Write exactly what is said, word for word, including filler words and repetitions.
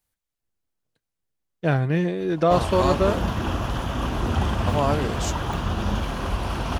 Yani daha sonra Ama da abi ama abi şu-